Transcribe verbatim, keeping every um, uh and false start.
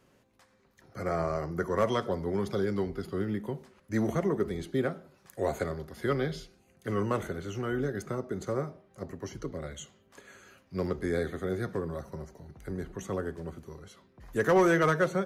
para decorarla cuando uno está leyendo un texto bíblico. Dibujar lo que te inspira o hacer anotaciones en los márgenes. Es una Biblia que está pensada a propósito para eso. No me pidáis referencias porque no las conozco. Es mi esposa la que conoce todo eso. Y acabo de llegar a casa